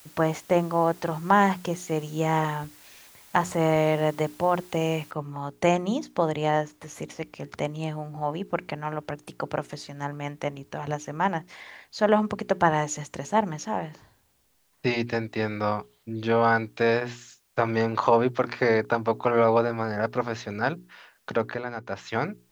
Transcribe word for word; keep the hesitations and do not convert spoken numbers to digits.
Pues tengo otros más que sería hacer deportes como tenis. Podría decirse que el tenis es un hobby porque no lo practico profesionalmente ni todas las semanas. Solo es un poquito para desestresarme, ¿sabes? Sí, te entiendo. Yo antes también hobby porque tampoco lo hago de manera profesional. Creo que la natación.